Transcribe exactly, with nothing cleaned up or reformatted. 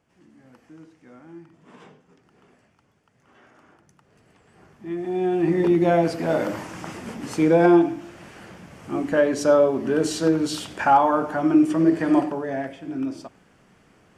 We got this guy. And here you guys go. You see that? Okay, so this is power coming from the chemical reaction in the